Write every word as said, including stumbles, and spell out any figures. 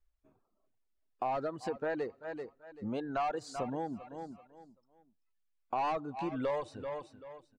آدم سے پہلے من نار السموم، آگ کی لو سے،